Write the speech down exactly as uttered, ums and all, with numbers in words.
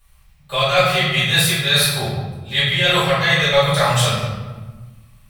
Gaddafi ବିଦେଶୀ ପ୍ରେସ୍କୁ ଲିବିୟାରୁ ହଟାଇ ଦେବାକୁ ଚାହୁଁଛନ୍ତି।